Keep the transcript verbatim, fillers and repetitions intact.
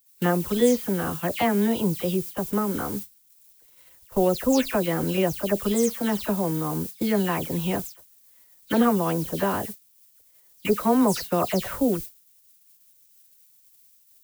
Men poliserna har ännu inte hittat mannen. På torsdagen letade polisen efter honom i en lägenhet, men han var inte där. Det kom också ett hot